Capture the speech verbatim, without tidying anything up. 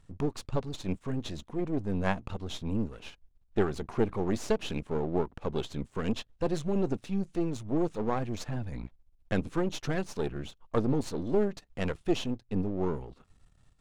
Books published in French is greater than that published in English. There is a critical reception for a work published in French that is one of the few things worth a writer's having, and French translators are the most alert and efficient in the world.